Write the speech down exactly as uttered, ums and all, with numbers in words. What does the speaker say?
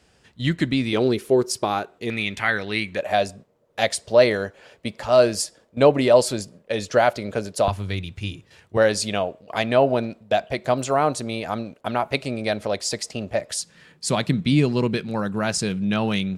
you could be the only fourth spot in the entire league that has X player because nobody else is, is drafting because it's off of A D P. Whereas, you know, I know when that pick comes around to me, I'm I'm not picking again for like sixteen picks. So I can be a little bit more aggressive knowing